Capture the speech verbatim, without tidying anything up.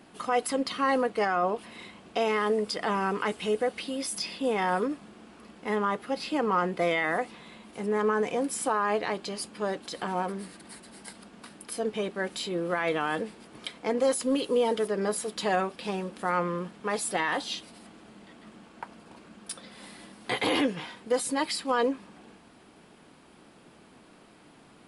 quite some time ago, and um, I paper pieced him, and I put him on there, and then on the inside I just put um, some paper to write on. And this Meet Me Under the Mistletoe came from my stash. This next one